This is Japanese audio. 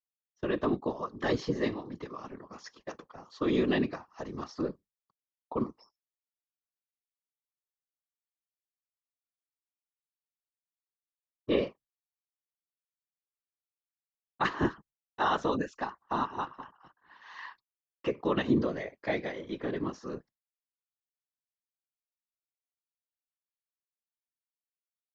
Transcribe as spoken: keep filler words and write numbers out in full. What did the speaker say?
それともこう大自然を見て回るのが好きかとか、そういう何かあります？このええ。あはああ、そうですか。はあはあはあ。結構な頻度で海外行かれます？